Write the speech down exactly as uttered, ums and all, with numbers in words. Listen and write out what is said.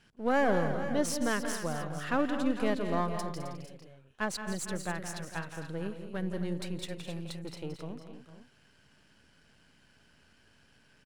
"Well, Miss Maxwell, how did you get along today?" asked Mister Baxter affably when the new teacher came to the table.